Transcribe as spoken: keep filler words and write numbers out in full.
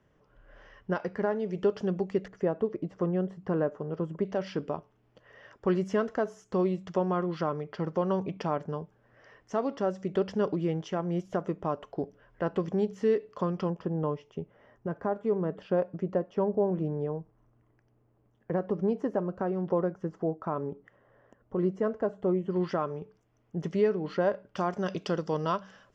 Na ekranie widoczny bukiet kwiatów i dzwoniący telefon, rozbita szyba. Policjantka stoi z dwoma różami, czerwoną i czarną. Cały czas widoczne ujęcia miejsca wypadku. Ratownicy kończą czynności. Na kardiometrze widać ciągłą linię. Ratownicy zamykają worek ze zwłokami. Policjantka stoi z różami. Dwie róże, czarna i czerwona,